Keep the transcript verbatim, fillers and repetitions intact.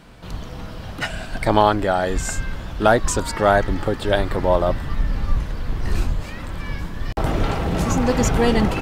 Come on guys, like, subscribe and put your anchor ball up. Doesn't look as great in